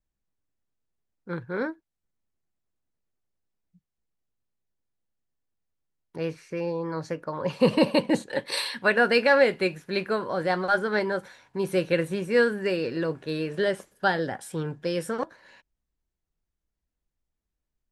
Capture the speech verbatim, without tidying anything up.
Ujú. Ese no sé cómo es. Bueno, déjame, te explico, o sea, más o menos mis ejercicios de lo que es la espalda sin peso.